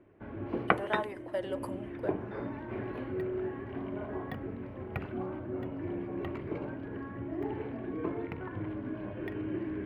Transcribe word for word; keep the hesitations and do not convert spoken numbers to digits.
L'orario è quello comunque.